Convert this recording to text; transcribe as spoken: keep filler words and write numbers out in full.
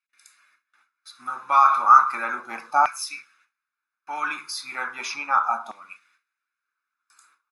Snobbato anche dai lupertazzi, Paulie si riavvicina a Tony.